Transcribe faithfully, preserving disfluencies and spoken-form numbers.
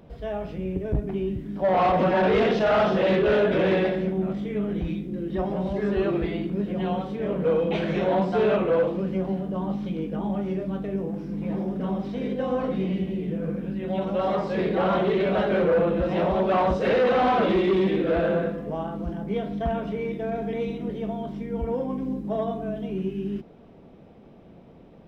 Chargé de blé, trois navires chargés de blé, nous sur l'île, nous irons sur l'île, nous irons sur l'eau, nous irons sur l'eau, nous irons danser dans l'île matelot, nous irons danser dans l'île, nous irons danser dans l'île matelot, nous irons danser dans l'île. Trois navires chargés de blé, nous irons sur l'eau nous promener.